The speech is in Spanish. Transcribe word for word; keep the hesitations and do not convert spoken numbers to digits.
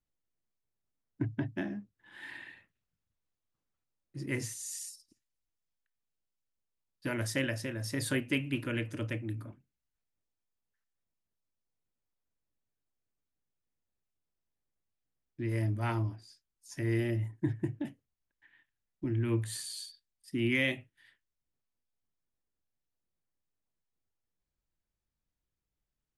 Es, yo la sé, la sé, la sé. Soy técnico electrotécnico. Bien, vamos. Sí. Un lux. Sigue.